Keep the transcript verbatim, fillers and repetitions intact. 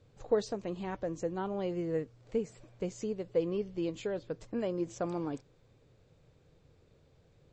of course, something happens, and not only do they, they see that they needed the insurance, but then they need someone like